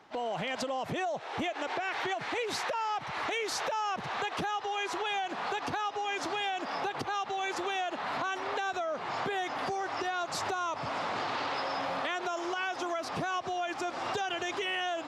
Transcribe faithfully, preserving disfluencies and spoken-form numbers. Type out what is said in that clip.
Ball, hands it off, Hill, hit in the backfield, he stopped, he stopped, the Cowboys win, the Cowboys win, the Cowboys win, another big fourth down stop, and the Lazarus Cowboys have done it again.